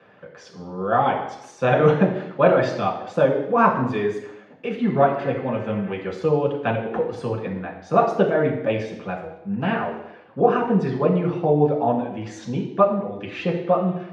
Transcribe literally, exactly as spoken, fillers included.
Right, so where do I start? So what happens is, if you right click one of them with your sword, then it will put the sword in there. So that's the very basic level. Now, what happens is when you hold on the sneak button or the shift button,